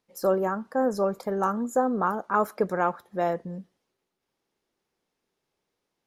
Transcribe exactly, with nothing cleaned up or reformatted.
Soljanka sollte langsam mal aufgebraucht werden.